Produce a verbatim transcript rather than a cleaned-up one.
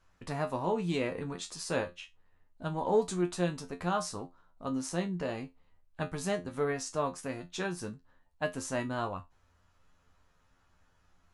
to have a whole year in which to search, and were all to return to the castle on the same day and present the various dogs they had chosen at the same hour.